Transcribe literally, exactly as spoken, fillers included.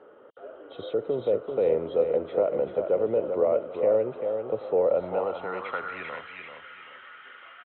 To circumvent claims of entrapment, the government brought Karen before a military tribunal.